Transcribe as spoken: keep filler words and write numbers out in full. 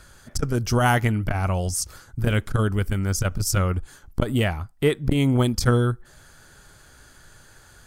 to the dragon battles that occurred within this episode. But yeah, it being winter,